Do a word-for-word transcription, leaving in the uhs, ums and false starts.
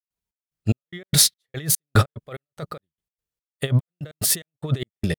ନୋରିୟର୍ସ ଛେଳି ସିଂହରେ ପରିଣତ କରି ଏବାଣ୍ଡନ୍ସିଆଙ୍କୁ ଦେଇଥିଲେ।